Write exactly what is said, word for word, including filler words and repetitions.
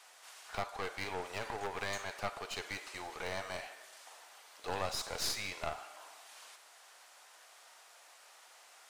kako je bilo u njegovo vreme, tako će biti u vreme dolaska Sina